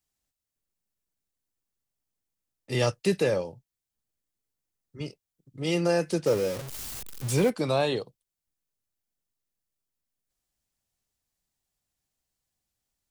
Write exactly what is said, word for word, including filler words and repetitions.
え、やってたよ。み、みんなやってたで。ずるくないよ。